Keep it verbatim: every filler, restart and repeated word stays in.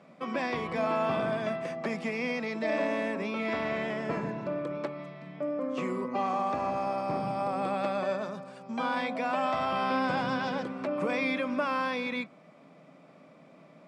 Omega, beginning and the end. You are my God, great and mighty.